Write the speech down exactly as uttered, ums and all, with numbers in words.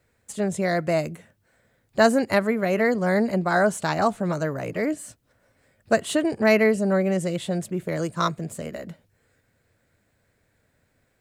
Questions here are big. Doesn't every writer learn and borrow style from other writers? But shouldn't writers and organizations be fairly compensated?